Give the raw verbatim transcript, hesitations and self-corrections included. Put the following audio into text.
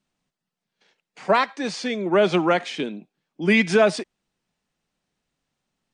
Practicing resurrection leads us